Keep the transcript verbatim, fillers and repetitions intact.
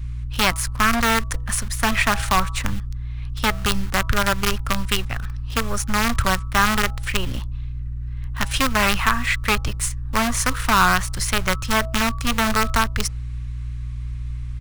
He had squandered a substantial fortune. He had been deplorably convivial. He was known to have gambled freely. A few very harsh critics went so far as to say that he had not even got up his